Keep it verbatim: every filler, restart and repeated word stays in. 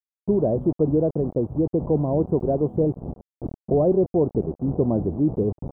temperatura es superior a treinta y siete coma ocho grados Celsius o hay reporte de síntomas de gripe,